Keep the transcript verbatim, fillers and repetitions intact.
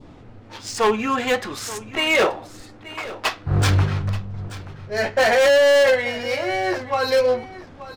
So you here to steal? Steal. There he is, my little